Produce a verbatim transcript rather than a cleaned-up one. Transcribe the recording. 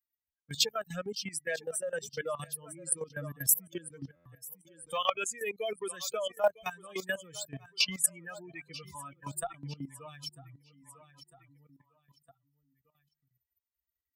و چقدر همه چیز در نظرش بلاهت‌آمیز و دم دستی جلوه می‌کند. تا قبل از این انگار گذشته آنقدر پهنایی نذاشته، چیزی نبوده که بخواهد با تأمل نگاهش کند.